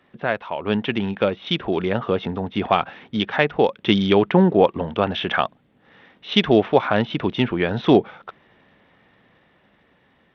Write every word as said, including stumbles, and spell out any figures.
在讨论制定一个稀土联合行动计划，以开拓这一由中国垄断的市场。稀土富含稀土金属元素，